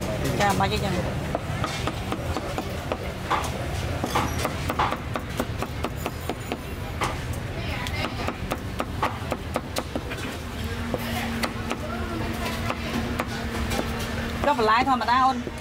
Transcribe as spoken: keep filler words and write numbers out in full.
자, 마개장으로. Có phải lái thôi mà ta ôn